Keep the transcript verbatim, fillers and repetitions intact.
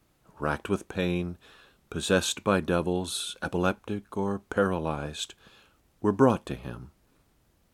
Racked with pain, possessed by devils, epileptic or paralyzed, were brought to him.